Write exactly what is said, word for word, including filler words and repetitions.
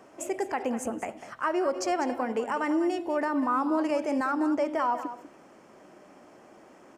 basic cuttings ఉంటాయి, అవి వచ్చేవనుకోండి అవన్నీ కూడా మామూలుగా అయితే నా ముందైతే ఆఫ్